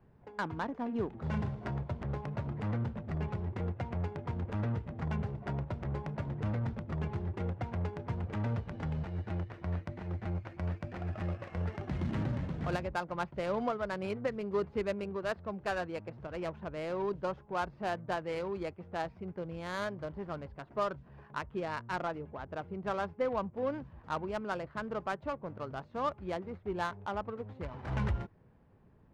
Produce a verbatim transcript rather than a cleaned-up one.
Ammar talyuk. Hola, què tal, com esteu? Molt bona nit, benvinguts i benvingudes com cada dia a aquesta hora, ja ho sabeu, dos quarts de deu i aquesta sintonia doncs és el Més que Esport, aquí a, a Ràdio quatre. Fins a les deu en punt, avui amb l'Alejandro Pacho al control de so i el Lluís Vilà a la producció.